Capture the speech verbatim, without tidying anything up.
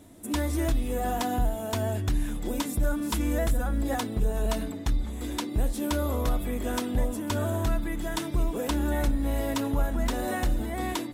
Nigeria, wisdom see as I'm younger. Natural African, natural African, when I